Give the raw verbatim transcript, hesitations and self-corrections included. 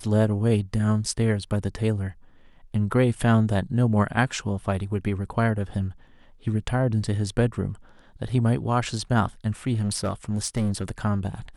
led away downstairs by the tailor, and Gray found that no more actual fighting would be required of him, he retired into his bedroom, that he might wash his mouth and free himself from the stains of the combat.